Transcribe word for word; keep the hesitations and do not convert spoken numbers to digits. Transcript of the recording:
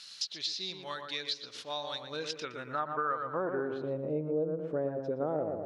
Mister Seymour gives the following list of the number of murders in England, France, and Ireland.